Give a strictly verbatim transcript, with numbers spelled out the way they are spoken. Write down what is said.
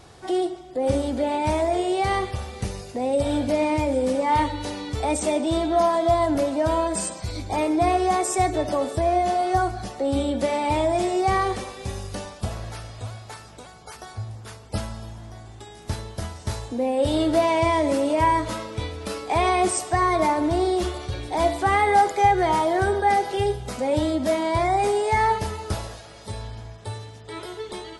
Beibelia, Beibelia, ese libro de mi Dios, en ella siempre confío, Beibelia. Beibelia es para mí el faro que me alumbra aquí, Beibelia.